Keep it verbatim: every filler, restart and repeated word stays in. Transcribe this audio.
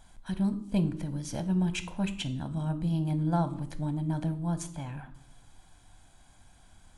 I don't think there was ever much question of our being in love with one another, was there?